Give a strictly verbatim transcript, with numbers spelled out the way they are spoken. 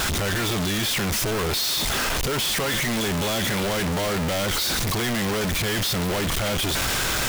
tigers of the eastern forests. Their strikingly black and white barred backs, gleaming red capes, and white patches